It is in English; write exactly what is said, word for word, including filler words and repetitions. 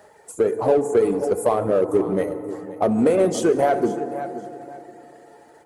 Hold faith to find her a good man. A man shouldn't have to